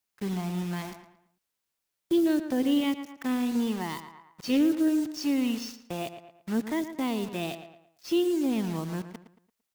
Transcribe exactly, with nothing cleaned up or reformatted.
くなります。火の取り扱いには十分注意して無火災で新年を迎え